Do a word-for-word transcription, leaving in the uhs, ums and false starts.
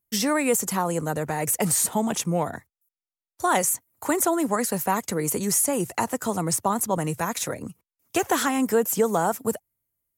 luxurious Italian leather bags, and so much more. Plus, Quince only works with factories that use safe, ethical, and responsible manufacturing. Get the high-end goods you'll love with